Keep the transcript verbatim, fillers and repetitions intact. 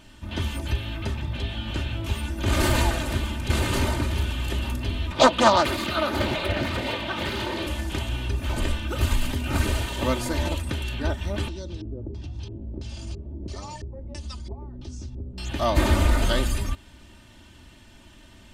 Oh, God! I'm about to say, how the fuck how did you get it? Don't forget the parts. Oh, thank you.